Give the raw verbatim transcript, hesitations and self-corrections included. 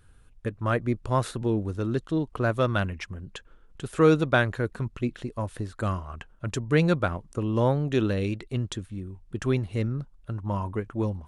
It might be possible, with a little clever management, to throw the banker completely off his guard, and to bring about the long-delayed interview between him and Margaret Wilmot.